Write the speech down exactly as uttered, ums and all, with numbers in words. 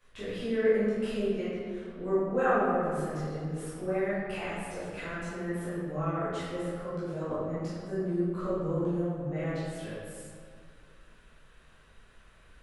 Here indicated were well represented in the square cast of countenance and large physical development of the new colonial magistrates.